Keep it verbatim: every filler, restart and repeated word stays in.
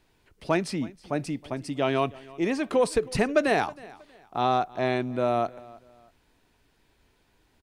Plenty, plenty, plenty going on. It is, of course, September now. Uh, and uh,